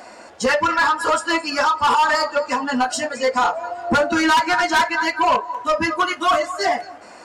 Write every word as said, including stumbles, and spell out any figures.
जयपुर में हम सोचते हैं कि यहाँ पहाड़ है जो कि हमने नक्शे में देखा, परंतु इलाके में जाके देखो तो बिल्कुल ही दो हिस्से हैं।